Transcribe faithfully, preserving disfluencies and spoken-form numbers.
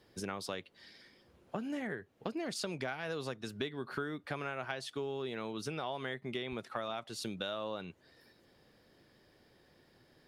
and I was like, wasn't there wasn't there some guy that was like this big recruit coming out of high school, you know, was in the All-American game with Karlaftis and Bell, and